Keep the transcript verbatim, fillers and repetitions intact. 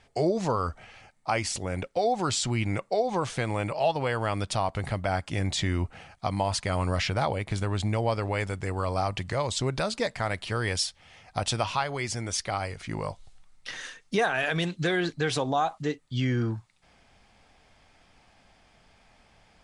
over Iceland, over Sweden, over Finland, all the way around the top and come back into uh, Moscow and Russia that way, because there was no other way that they were allowed to go. So it does get kind of curious uh, to the highways in the sky, if you will. Yeah, I mean, there's there's a lot that you